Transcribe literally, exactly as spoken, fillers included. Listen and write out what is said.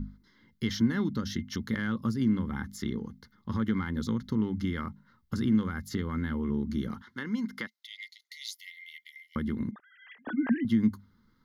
És ne utasítsuk el az innovációt. A hagyomány az ortológia, az innováció a neológia. Mert mindkettőnek a küzdelmében vagyunk. Legyünk